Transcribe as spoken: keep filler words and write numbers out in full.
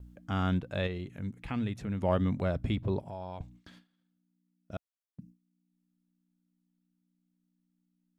and a um, can lead to an environment where people are